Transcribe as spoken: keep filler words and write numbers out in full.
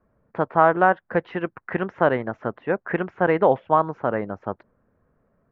Tatarlar kaçırıp Kırım Sarayı'na satıyor. Kırım Sarayı da Osmanlı Sarayı'na satıyor.